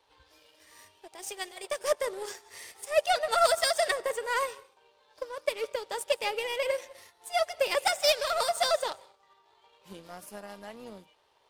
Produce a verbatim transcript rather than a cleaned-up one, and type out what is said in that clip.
私がなりたかったのは最強の魔法少女なんかじゃない。困ってる人を助けてあげられる強くて優しい魔法少女。今さら何を